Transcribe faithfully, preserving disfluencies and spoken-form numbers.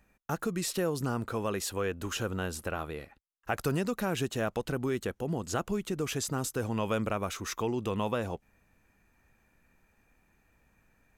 Ako by ste oznámkovali svoje duševné zdravie? Ak to nedokážete a potrebujete pomoc, zapojte do šestnásteho novembra vašu školu do nového